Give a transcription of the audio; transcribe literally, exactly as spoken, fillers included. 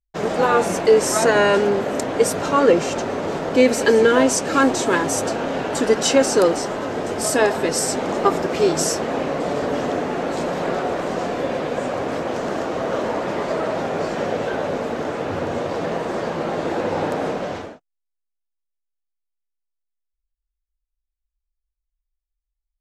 The glass is, um, is polished, gives a nice contrast to the chiseled surface of the piece.